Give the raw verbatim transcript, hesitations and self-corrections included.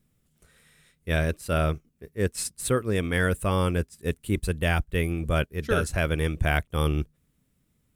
Yeah, it's uh, it's certainly a marathon. It's it keeps adapting, but it sure. does have an impact on